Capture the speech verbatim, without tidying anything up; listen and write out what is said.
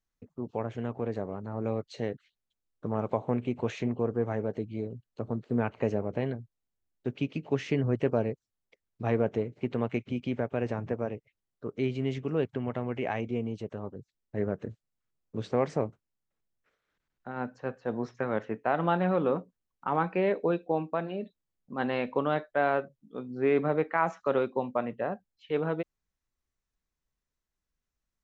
একটু পড়াশোনা করে যাবা, না হলে হচ্ছে তোমার কখন কি কোশ্চিন করবে ভাইভাতে গিয়ে, তখন তুমি আটকে যাবা, তাই না? তো কি কি কোশ্চিন হইতে পারে ভাইভাতে, কি তোমাকে কি কি ব্যাপারে জানতে পারে, তো এই জিনিসগুলো একটু মোটামুটি আইডিয়া নিয়ে যেতে হবে ভাইভাতে। বুঝতে পারছো? আচ্ছা আচ্ছা, বুঝতে পারছি। তার মানে হলো আমাকে ওই কোম্পানির মানে কোনো একটা, যেভাবে কাজ করে ওই কোম্পানিটা সেভাবে